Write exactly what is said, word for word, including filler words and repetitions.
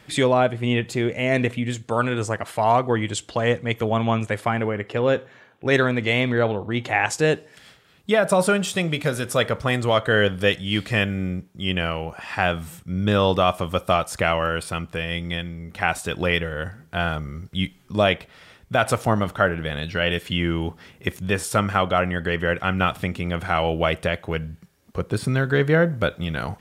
you alive if you need it to, and if you just burn it as like a fog where you just play it, make the one ones, they find a way to kill it, later in the game you're able to recast it. Yeah, it's also interesting because it's like a planeswalker that you can, you know, have milled off of a Thought Scour or something and cast it later. Um, you like that's a form of card advantage, right? If you if this somehow got in your graveyard, I'm not thinking of how a white deck would put this in their graveyard, but you know,